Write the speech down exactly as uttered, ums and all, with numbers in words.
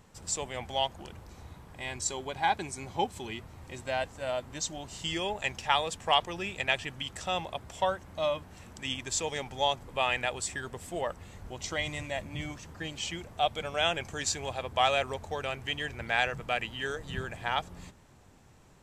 Sauvignon Blanc would. And so what happens, and hopefully, is that uh, this will heal and callus properly and actually become a part of the, the Sauvignon Blanc vine that was here before. We'll train in that new green shoot up and around, and pretty soon we'll have a bilateral cordon vineyard in the matter of about a year, year and a half.